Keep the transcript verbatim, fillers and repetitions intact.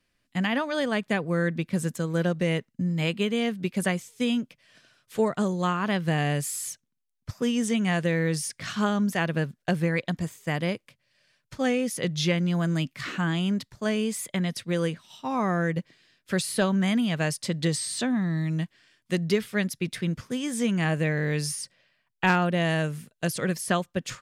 And I don't really like that word because it's a little bit negative, because I think for a lot of us, pleasing others comes out of a, a very empathetic place, a genuinely kind place. And it's really hard for so many of us to discern the difference between pleasing others out of a sort of self-betrayal